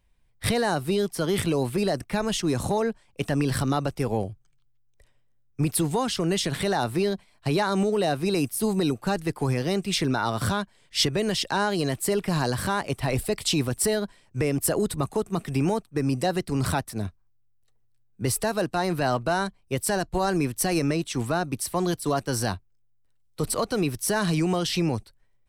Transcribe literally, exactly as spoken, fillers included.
חיל האוויר צריך להוביל עד כמה שהוא יכול את המלחמה בטרור. מיצובו השונה של חיל האוויר היה אמור להביא לעיצוב מלוכד וקוהרנטי של מערכה, שבין השאר ינצל כהלכה את האפקט שיווצר באמצעות מכות מקדימות במידה ותונחתנה. בסתיו אלפיים וארבע יצא לפועל מבצע ימי תשובה בצפון רצועת עזה. תוצאות המבצע היו מרשימות.